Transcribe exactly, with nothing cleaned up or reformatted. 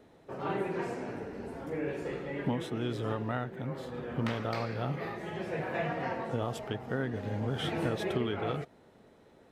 Most of these are Americans who made Aliyah. They all speak very good English, as Tuli does.